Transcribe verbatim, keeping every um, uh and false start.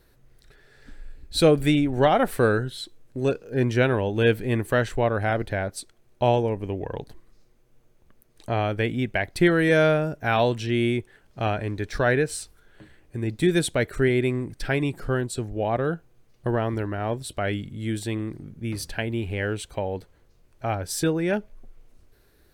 So the rotifers li- in general live in freshwater habitats all over the world. Uh, they eat bacteria, algae, uh, and detritus. And they do this by creating tiny currents of water around their mouths by using these tiny hairs called uh, cilia.